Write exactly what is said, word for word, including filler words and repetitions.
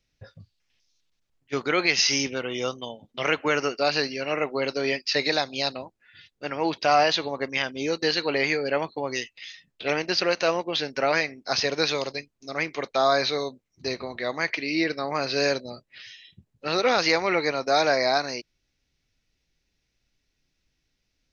Yo creo que sí, pero yo no, no recuerdo, entonces yo no recuerdo bien, sé que la mía no, pero no me gustaba eso, como que mis amigos de ese colegio éramos como que realmente solo estábamos concentrados en hacer desorden, no nos importaba eso de como que vamos a escribir, no vamos a hacer, no. Nosotros hacíamos lo que nos daba la gana y